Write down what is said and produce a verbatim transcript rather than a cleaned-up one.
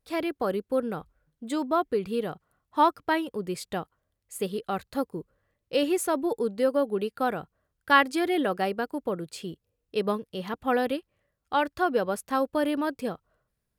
ଆକାଂକ୍ଷାରେ ପରିପୂର୍ଣ୍ଣ ଯୁବପିଢ଼ିର ହକ୍ ପାଇଁ ଉଦ୍ଦିଷ୍ଟ, ସେହି ଅର୍ଥକୁ ଏହିସବୁ ଉଦ୍ୟୋଗଗୁଡ଼ିକର କାର୍ଯ୍ୟରେ ଲଗାଇବାକୁ ପଡ଼ୁଛି ଏବଂ ଏହା ଫଳରେ ଅର୍ଥବ୍ୟବସ୍ଥା ଉପରେ ମଧ୍ୟ